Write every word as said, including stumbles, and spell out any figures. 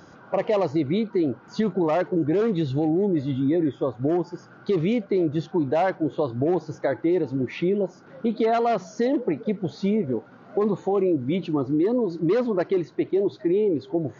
para que elas evitem circular com grandes volumes de dinheiro em suas bolsas, que evitem descuidar com suas bolsas, carteiras, mochilas, e que elas sempre que possível, quando forem vítimas, menos, mesmo daqueles pequenos crimes, como